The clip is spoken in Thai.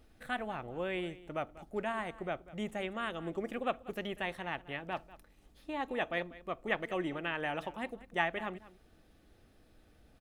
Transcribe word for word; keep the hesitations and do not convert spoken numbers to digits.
คาดหวังเว้ยแต่แบบพอกูได้กูแบบดีใจมากอะมึงกูไม่คิดว่าแบบกูจะดีใจขนาดเนี้ยแบบเฮียกูอยากไปแบบกูอยากไปเกาหลีมานานแล้วแล้วเขาก็ให้กูย้ายไปทำ